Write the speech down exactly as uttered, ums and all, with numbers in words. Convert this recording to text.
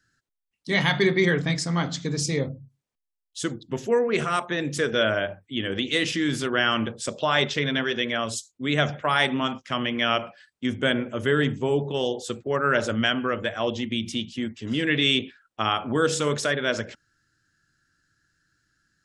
Yeah, happy to be here. Thanks so much. Good to see you. So before we hop into the, you know, the issues around supply chain and everything else, we have Pride Month coming up. You've been a very vocal supporter as a member of the L G B T Q community. Uh, we're so excited as a